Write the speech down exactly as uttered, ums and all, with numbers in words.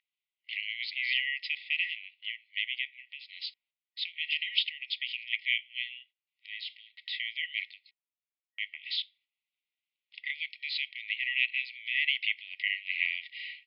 you know, it was easier to fit in, you know, maybe get more business. So engineers started speaking like that when they spoke to their medical device. I looked this up on the internet, as many people apparently have.